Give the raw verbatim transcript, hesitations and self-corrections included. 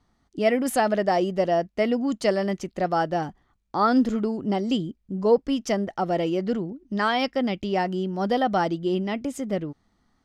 ಎರಡು ಸಾವಿರದ ಐದರ ತೆಲುಗು ಚಲನಚಿತ್ರವಾದ ಆಂಧ್ರುಡು-ನಲ್ಲಿ ಗೋಪೀಚಂದ್ ಅವರ ಎದುರು ನಾಯಕ ನಟಿಯಾಗಿ ಮೊದಲ ಬಾರಿಗೆ ನಟಿಸಿದರು.